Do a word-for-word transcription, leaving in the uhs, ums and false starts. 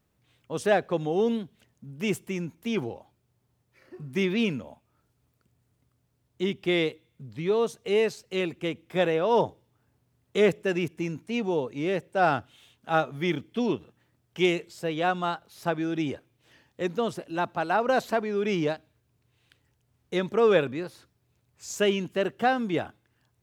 O sea, como un distintivo divino. Y que Dios es el que creó este distintivo y esta uh, virtud que se llama sabiduría. Entonces, la palabra sabiduría en Proverbios se intercambia